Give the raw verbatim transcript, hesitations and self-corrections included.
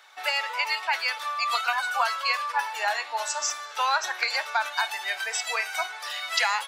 En el taller encontramos cualquier cantidad de cosas, todas aquellas van a tener descuento. Ya